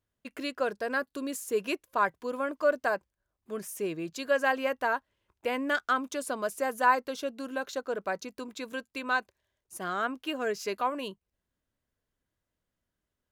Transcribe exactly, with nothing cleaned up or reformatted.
विक्री करतना तुमी सेगीत फाटपुरवण करतात पूण सेवेची गजाल येता तेन्ना आमच्यो समस्या जाय तश्यो दुर्लक्ष करपाची तुमची वृत्ती मात सामकी हळशिकावणी.